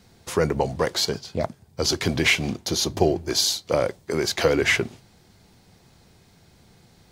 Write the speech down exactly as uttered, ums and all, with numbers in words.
referendum on Brexit yeah. as a condition to support this uh, this coalition.